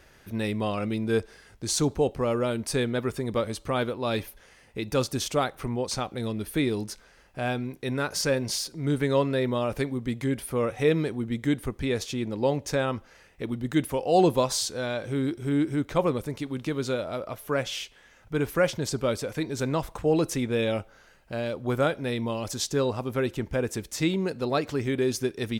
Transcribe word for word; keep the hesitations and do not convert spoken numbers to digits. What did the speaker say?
Neymar. I mean, the, the soap opera around him, everything about his private life, it does distract from what's happening on the field. Um, in that sense, moving on Neymar, I think would be good for him. It would be good for P S G in the long term. It would be good for all of us uh, who, who who cover them. I think it would give us a, a fresh a bit of freshness about it. I think there's enough quality there uh, without Neymar to still have a very competitive team. The likelihood is that if he